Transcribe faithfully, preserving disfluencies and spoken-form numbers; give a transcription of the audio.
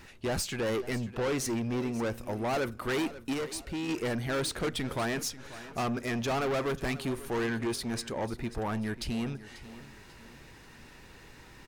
yesterday in Boise, meeting with a lot of great E X P and Harris coaching clients. Um, and Jonna Weber, thank you for introducing us to all the people on your team.